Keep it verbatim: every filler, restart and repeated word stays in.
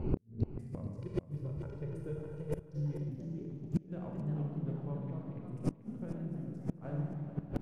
Texte, die auch in der Form können,